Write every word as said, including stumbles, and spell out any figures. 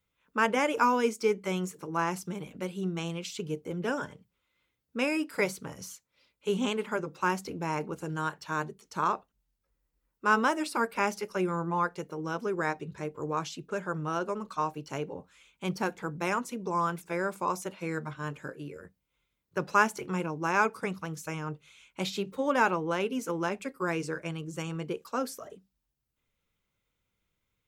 My daddy always did things at the last minute, but he managed to get them done. Merry Christmas. He handed her the plastic bag with a knot tied at the top. My mother sarcastically remarked at the lovely wrapping paper while she put her mug on the coffee table and tucked her bouncy blonde Farrah Fawcett hair behind her ear. The plastic made a loud crinkling sound as she pulled out a lady's electric razor and examined it closely.